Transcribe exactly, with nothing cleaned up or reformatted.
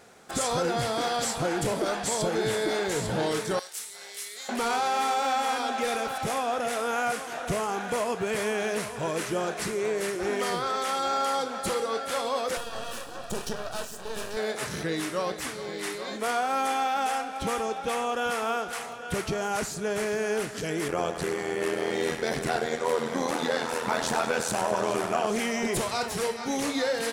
دارم تو هم باب حاجات من گرفتارم تو هم باب حاجاتی من تو رو دارم تو که اصل خیراتی من تو رو دارم تو که اصل خیراتی بهترین الگوی مکتب ساراللهی تو عطر و بوی